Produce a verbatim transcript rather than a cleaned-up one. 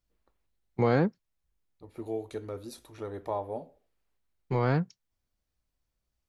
Ouais, Le plus gros regret de ma vie, surtout que je l'avais pas avant. ouais.